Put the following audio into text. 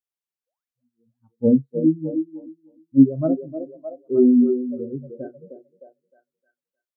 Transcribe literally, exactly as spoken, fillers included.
Japón, me llamaron, me llamaron, me llamaron,